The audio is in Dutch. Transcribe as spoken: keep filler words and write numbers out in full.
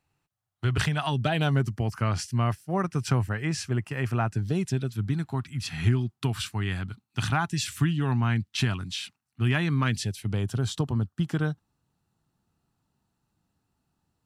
We beginnen al bijna met de podcast, maar voordat het zover is, wil ik je even laten weten dat we binnenkort iets heel tofs voor je hebben. De gratis Free Your Mind Challenge. Wil jij je mindset verbeteren, stoppen met piekeren